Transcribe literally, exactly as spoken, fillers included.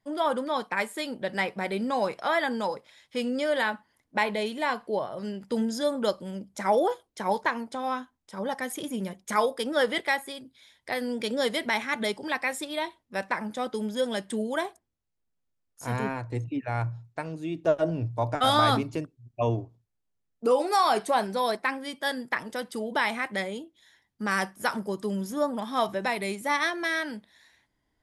Đúng rồi, đúng rồi, Tái Sinh, đợt này bài đấy nổi ơi là nổi. Hình như là bài đấy là của ừm, Tùng Dương được cháu ấy, cháu tặng cho, cháu là ca sĩ gì nhỉ? Cháu cái người viết ca sĩ cái, cái người viết bài hát đấy cũng là ca sĩ đấy và tặng cho Tùng Dương là chú đấy. Sao từ À thế thì là Tăng Duy Tân có cả bài Ờ, bên trên đầu. đúng rồi, chuẩn rồi, Tăng Duy Tân tặng cho chú bài hát đấy. Mà giọng của Tùng Dương nó hợp với bài đấy dã man.